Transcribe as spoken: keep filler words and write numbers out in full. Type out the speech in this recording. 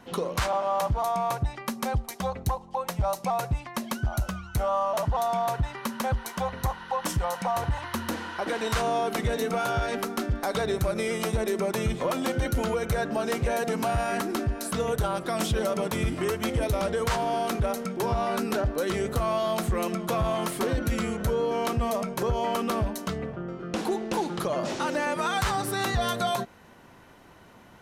Your body, make we go pop on your body. Your body, make we go pop on your body. I got the love, you get the vibe. I got the money, you get the body. Only people who get money get the mind. Slow down, can't share your body. Baby girl, I dey wonder, wonder where you come from, come from. Baby, you born up, born up. Cuckoo, I never know say I go.